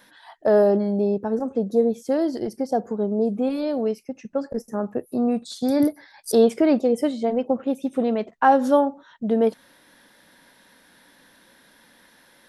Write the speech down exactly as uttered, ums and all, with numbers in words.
Euh, les, par exemple, les guérisseuses, est-ce que ça pourrait m'aider ou est-ce que tu penses que c'est un peu inutile? Et est-ce que les guérisseuses, j'ai jamais compris, est-ce qu'il faut les mettre avant de mettre